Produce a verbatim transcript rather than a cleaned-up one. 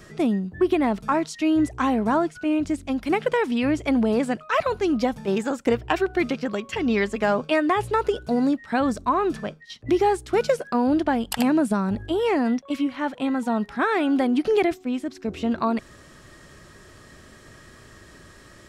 thing. We can have art streams, I R L experiences, and connect with our viewers in ways that I don't think Jeff Bezos could have ever predicted like ten years ago. And that's not the only pros on Twitch, because Twitch is owned by Amazon, and if you have Amazon Prime, then you can get a free subscription on